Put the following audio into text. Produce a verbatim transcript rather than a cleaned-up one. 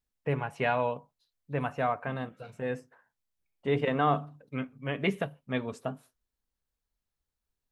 demasiado, demasiado bacana. Entonces yo dije, no, me, me- listo, me gusta.